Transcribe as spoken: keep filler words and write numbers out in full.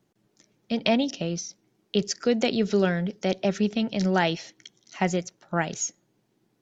In any case, it's good that you've learned that everything in life has its price.